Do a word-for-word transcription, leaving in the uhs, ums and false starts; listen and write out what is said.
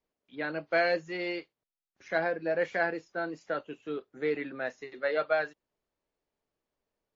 yəni bəzi şəhərlərə şəhristan statusu verilməsi və ya bəzi